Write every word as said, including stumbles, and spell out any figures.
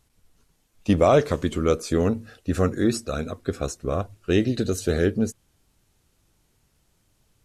Die Wahlkapitulation, die von Östein abgefasst war, regelte das Verhältnis